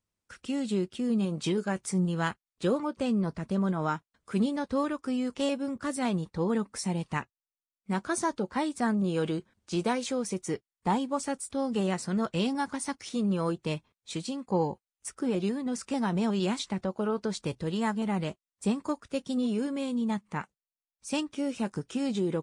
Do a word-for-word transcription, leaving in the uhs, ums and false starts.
きゅうじゅうきゅうねんじゅうがつには、上御殿の建物は国の登録有形文化財に登録された。中里海山による時代小説、大菩薩峠やその映画化作品において、主人公、机龍之介が目を癒したところとして取り上げられ、全国的に有名になった。せんきゅうひゃくきゅうじゅうろ